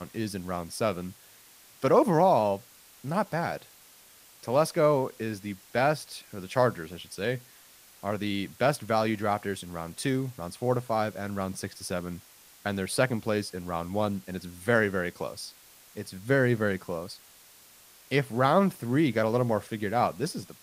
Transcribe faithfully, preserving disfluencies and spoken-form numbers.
is in round seven. But overall, not bad. Telesco is the best, or the Chargers, I should say, are the best value drafters in round two, rounds four to five, and round six to seven. And they're second place in round one, and it's very, very close. It's very, very close. If round three got a little more figured out, this is the